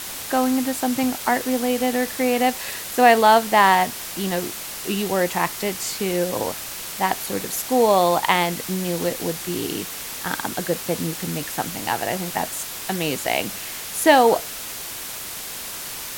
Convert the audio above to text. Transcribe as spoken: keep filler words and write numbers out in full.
going into something art related or creative. So I love that, you know, you were attracted to that sort of school and knew it would be um, a good fit and you could make something of it. I think that's amazing. So